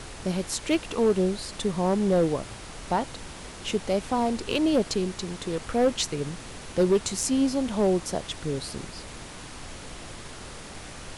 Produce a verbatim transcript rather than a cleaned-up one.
They had strict orders to harm no one, but should they find any attempting to approach them, they were to seize and hold such persons.